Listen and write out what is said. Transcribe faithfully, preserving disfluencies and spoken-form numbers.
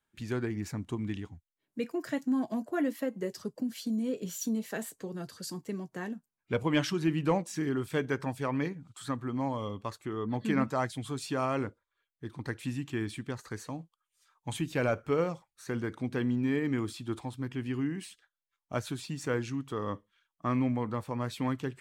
épisode avec des symptômes délirants. Mais concrètement, en quoi le fait d'être confiné est si néfaste pour notre santé mentale ? La première chose évidente, c'est le fait d'être enfermé, tout simplement euh, parce que manquer mmh. d'interaction sociale et de contact physique est super stressant. Ensuite, il y a la peur, celle d'être contaminé, mais aussi de transmettre le virus. À ceci s'ajoute euh, un nombre d'informations incalculable